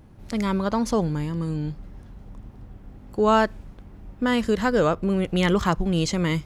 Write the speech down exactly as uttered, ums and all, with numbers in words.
แต่งานมันก็ต้องส่งไหมอะมึงกูว่าไม่คือถ้าเกิดว่ามึงมีงานลูกค้าพรุ่งนี้ใช่ไหม